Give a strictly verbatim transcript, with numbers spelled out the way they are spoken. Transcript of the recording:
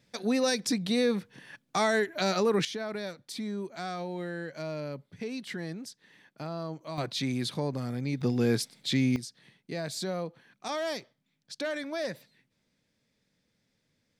We like to give our uh, a little shout out to our uh, patrons. Um, oh, geez, hold on. I need the list. Geez. Yeah, so, all right. Starting with